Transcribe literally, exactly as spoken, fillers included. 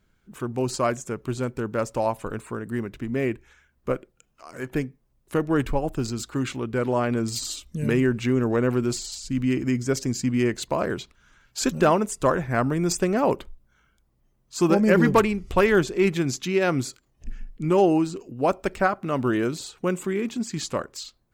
for both sides to present their best offer and for an agreement to be made. But I think February twelfth is as crucial a deadline as yeah. May or June or whenever this C B A, the existing C B A expires. Sit yeah. down and start hammering this thing out so that well, everybody, we'll... players, agents, G Ms, knows what the cap number is when free agency starts.